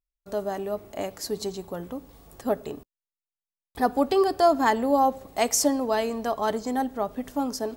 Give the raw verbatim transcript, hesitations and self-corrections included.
the value of x which is equal to thirteen. Now, putting the value of x and y in the original profit function,